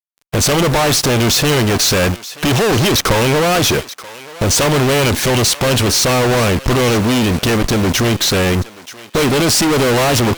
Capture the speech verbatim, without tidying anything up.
And some of the bystanders hearing it said, Behold, he is calling Elijah. And someone ran and filled a sponge with sour wine, put it on a reed, and gave it to him to drink, saying, Wait, let us see whether Elijah will